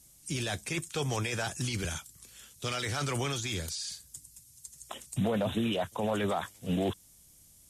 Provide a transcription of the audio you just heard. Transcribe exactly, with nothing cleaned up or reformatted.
y la criptomoneda Libra. Don Alejandro, buenos días. Buenos días, ¿cómo le va? Un gusto.